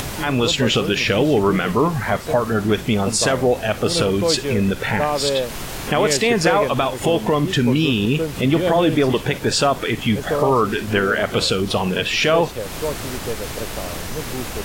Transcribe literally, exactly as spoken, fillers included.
And listeners of the show will remember have partnered with me on several episodes in the past. Now, what stands out about Fulcrum to me, and you'll probably be able to pick this up if you've heard their episodes on this show,